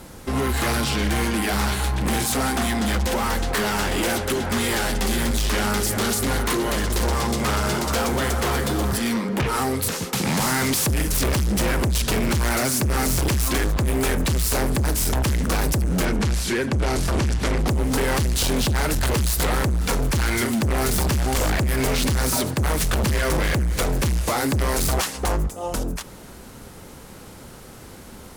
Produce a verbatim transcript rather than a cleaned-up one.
В ожерельях не звони мне пока, я тут не один час, нас накроет волна. Давай погудим баунс в моем свете, девочки на разнос. Если ты не тусоваться, тогда тебя до свидания. В этом клубе очень жарко, устроим тотальный вброс. Твоей нужна заправка, белая, это ты подрос.